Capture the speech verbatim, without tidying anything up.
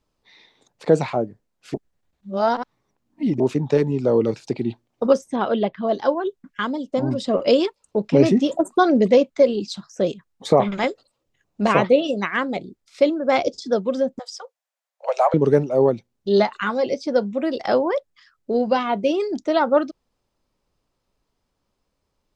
في كذا حاجه. في و- وفين تاني لو لو تفتكري؟ بص هقول لك، هو الاول عمل تامر مم. وشوقية، وكانت ماشي. دي اصلا بدايه الشخصيه. صح. تمام. صح. بعدين عمل فيلم بقى اتش دبور ذات نفسه. ولا عامل مرجان الاول؟ لا، عمل اتش دبور الاول، وبعدين طلع برضو